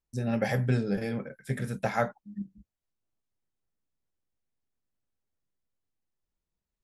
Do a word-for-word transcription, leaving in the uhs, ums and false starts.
زي انا بحب ال- فكره التحكم.